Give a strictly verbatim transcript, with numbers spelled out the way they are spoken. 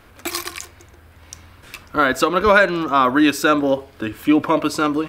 Alright, so I'm going to go ahead and uh, reassemble the fuel pump assembly.